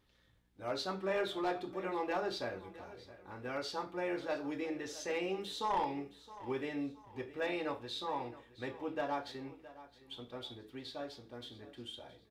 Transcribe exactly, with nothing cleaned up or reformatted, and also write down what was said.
There are some players who like to put it on the other side of the clave, and there are some players that within the same song, within the playing of the song, may put that accent sometimes in the three side, sometimes in the two side.